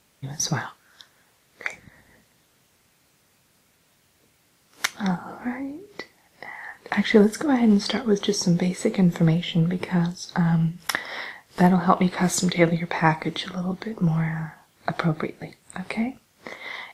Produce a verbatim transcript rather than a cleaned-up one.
as well. Okay. All right. And actually, let's go ahead and start with just some basic information because um, that'll help me custom tailor your package a little bit more uh, appropriately. Okay.